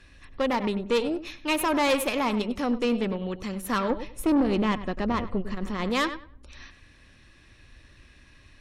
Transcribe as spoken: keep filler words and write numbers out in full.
Cô Đạt bình tĩnh, ngay sau đây sẽ là những thông tin về mùng một tháng sáu. Xin mời Đạt và các bạn cùng khám phá nhé.